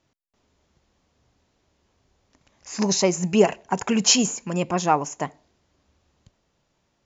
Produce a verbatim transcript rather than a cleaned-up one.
слушай сбер отключись мне пожалуйста